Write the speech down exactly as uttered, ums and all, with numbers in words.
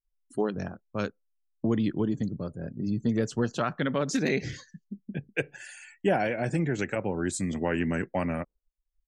for that. But what do you what do you think about that? Do you think that's worth talking about today? Yeah, I, I think there's a couple of reasons why you might want to